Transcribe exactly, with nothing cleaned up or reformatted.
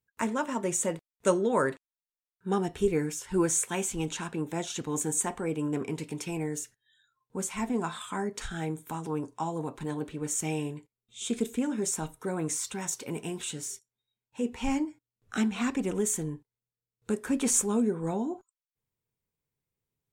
I love how they said the Lord. Mama Peters, who was slicing and chopping vegetables and separating them into containers, was having a hard time following all of what Penelope was saying. She could feel herself growing stressed and anxious. Hey, Pen, I'm happy to listen, but could you slow your roll?